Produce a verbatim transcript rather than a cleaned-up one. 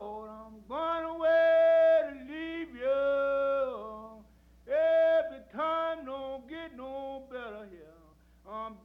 Lord, I'm going away to leave you. Every time don't get no better here. I'm